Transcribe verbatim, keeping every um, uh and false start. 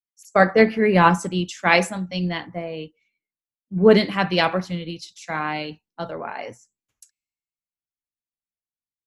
spark their curiosity, try something that they wouldn't have the opportunity to try otherwise.